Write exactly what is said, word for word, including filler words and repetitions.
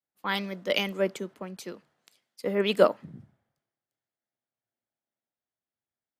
fine with the Android two point two. So here we go.